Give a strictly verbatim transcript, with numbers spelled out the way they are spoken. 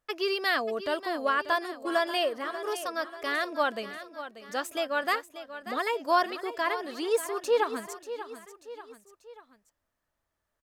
गिरीमा होटलको वातानुकूलनले राम्रोसँग काम गर्दैन, जसले गर्दा मलाई गर्मीको कारण रिस उठिरहन्छ।